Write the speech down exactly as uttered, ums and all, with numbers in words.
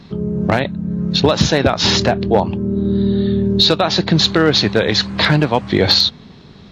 right? So let's say that's step one. So that's a conspiracy that is kind of obvious.